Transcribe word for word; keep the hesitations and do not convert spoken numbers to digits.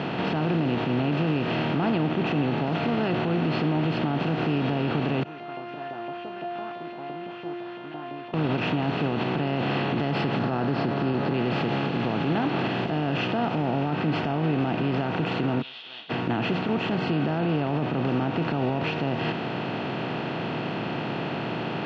Savremeni tinejdžeri manje uključeni u poslove koji bi se mogli smatrati da ih određuju kao stare osobe, a u odnosu na njihove vršnjake od pre deset, dvadeset i trideset godina. Šta o ovakvim stavovima i zaključcima naši stručnjaci i da li je ova problematika uopšte